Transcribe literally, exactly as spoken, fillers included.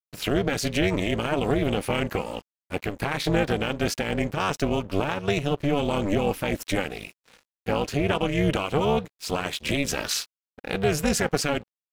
Through messaging, email, or even a phone call, a compassionate and understanding pastor will gladly help you along your faith journey. L T W dot org slash Jesus. And as this episode